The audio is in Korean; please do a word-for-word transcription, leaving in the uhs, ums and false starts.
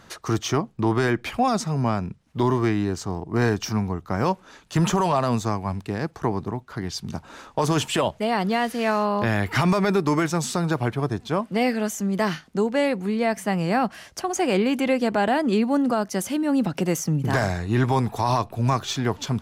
그렇죠. 노벨 평화상만 노르웨이에서 왜 주는 걸까요? 김초롱 아나운서하고 함께 풀어보도록 하겠습니다. 어서 오십시오. 네, 안녕하세요. 네, 간밤에도 노벨상 수상자 발표가 됐죠? 네, 그렇습니다. 노벨 물리학상에요. 청색 엘이디를 개발한 일본 과학자 세 명이 받게 됐습니다. 네, 일본 과학, 공학 실력 참